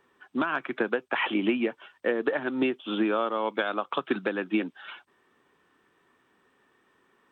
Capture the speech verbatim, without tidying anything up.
مع كتابات تحليلية بأهمية الزيارة وبعلاقات البلدين.